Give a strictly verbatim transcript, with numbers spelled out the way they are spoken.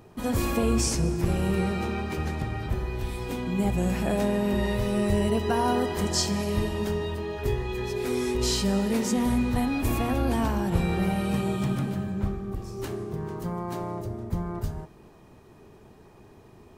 The face so pale, never heard about the change. Shoulders and then fell out of range.